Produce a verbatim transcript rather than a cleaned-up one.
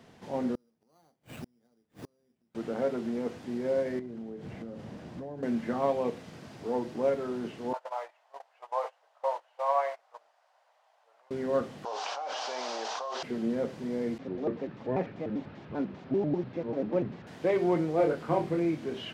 on the blocks, we had experiences with the head of the F D A in which uh, Norman Jolliffe wrote letters, organized groups of us to co-sign from New York protesting the approach of the F D A to look at questions on who would. They wouldn't let a company discuss